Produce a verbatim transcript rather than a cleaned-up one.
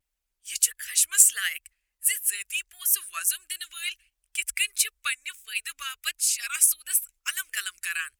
یہ چھ خشمس لائق ز ذٲتی پونسہٕ وۄزُم دنہٕ وٲلۍ کتھ کٔنۍ چھ پننہ فٲیدٕ باپت شرح سودس الم گلم کران۔